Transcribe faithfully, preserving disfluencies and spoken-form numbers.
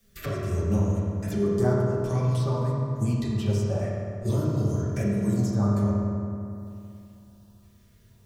Fight the unknown, and through adaptable problem solving, we do just that. Learn more at marines dot com.